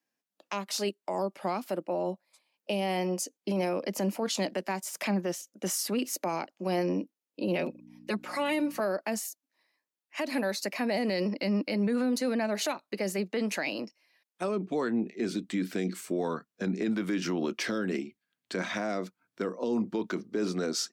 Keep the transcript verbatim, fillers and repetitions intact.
actually are profitable. And, you know, it's unfortunate, but that's kind of this, the sweet spot when, you know, they're prime for us headhunters to come in and, and, and move them to another shop because they've been trained. How important is it, do you think, for an individual attorney to have their own book of business